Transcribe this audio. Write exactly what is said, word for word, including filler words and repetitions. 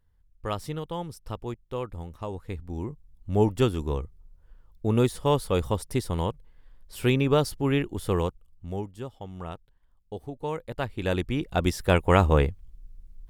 প্ৰাচীনতম স্থাপত্যৰ ধ্বংসাবশেষবোৰ মৌৰ্য যুগৰ; ঊনৈশ শ ছয়ষষ্ঠি চনত শ্ৰীনিবাসপুৰীৰ ওচৰত মৌৰ্য সম্ৰাট অশোকৰ এটা শিলালিপি আৱিষ্কাৰ কৰা হয়।